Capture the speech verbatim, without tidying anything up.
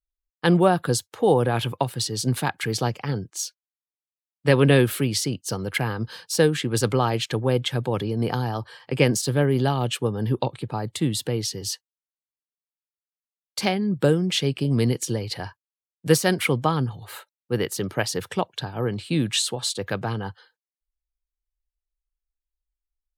and workers poured out of offices and factories like ants. There were no free seats on the tram, so she was obliged to wedge her body in the aisle against a very large woman who occupied two spaces. Ten bone-shaking minutes later, the central Bahnhof, with its impressive clock tower and huge swastika banner,